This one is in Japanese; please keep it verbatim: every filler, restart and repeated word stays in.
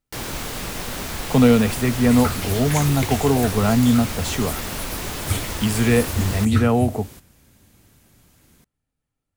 このようなヒゼキヤの傲慢な心をご覧になった主は、いずれ南ユダ王国